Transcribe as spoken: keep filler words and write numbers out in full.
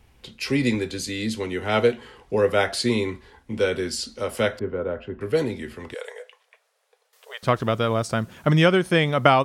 to treating the disease when you have it, or a vaccine that is effective at actually preventing you from getting it. We talked about that last time. I mean, the other thing about